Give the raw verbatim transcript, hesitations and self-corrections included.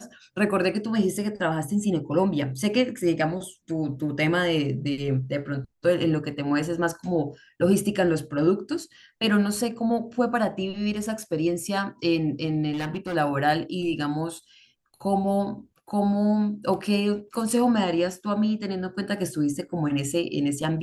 recordé que tú me dijiste que trabajaste en Cine Colombia. Sé que, que, digamos, tu, tu tema de, de, de pronto en en lo que te mueves es más como logística en los productos, pero no sé cómo fue para ti vivir esa experiencia en, en el ámbito laboral y, digamos, cómo, cómo o qué consejo me darías tú a mí teniendo en cuenta que estuviste como en ese, en ese ambiente.